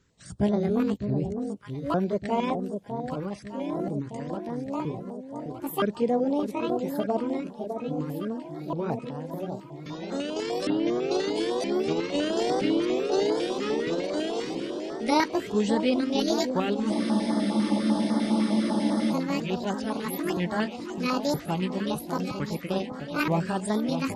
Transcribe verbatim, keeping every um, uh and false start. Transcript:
خپل لمنه کوي خندقات کواسکل مطالعه ترکیبونه فرنګي خبرونه معلومات دا پښتو ژبې نومیالي لیکوال نادي فانی دنیا سترګې پټې کړې واخه ځلمي